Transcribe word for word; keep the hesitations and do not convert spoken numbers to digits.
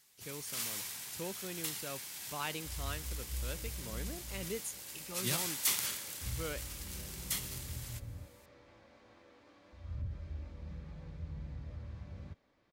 kill someone. Talking to himself, biding time for the perfect moment, and it's it goes yep. on for.